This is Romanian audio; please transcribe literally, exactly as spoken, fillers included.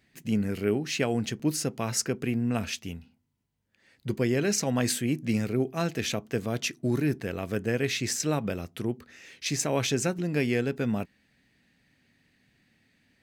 din râu și au început să pască prin mlaștini. După ele s-au mai suit din râu alte șapte vaci urâte la vedere și slabe la trup și s-au așezat lângă ele pe mare.